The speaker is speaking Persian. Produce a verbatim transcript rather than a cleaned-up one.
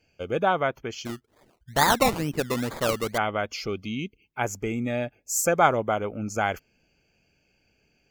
به دعوت بشید. بعد از اینکه به مصاحبه دعوت شدید، از بین سه برابر اون ظرف